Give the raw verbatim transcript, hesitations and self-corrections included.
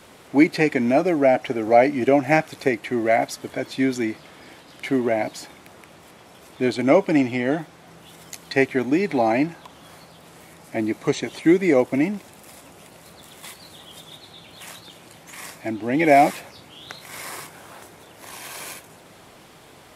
We take another wrap to the right. You don't have to take two wraps, but that's usually two wraps. There's an opening here. Take your lead line and you push it through the opening and bring it out.